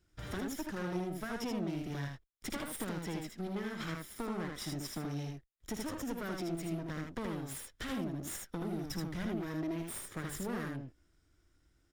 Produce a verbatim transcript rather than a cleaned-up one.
Thanks for calling Virgin Media. To get started, we now have four options for you. To talk to the Virgin team about bills, payments, or your Talk Anywhere minutes, press one.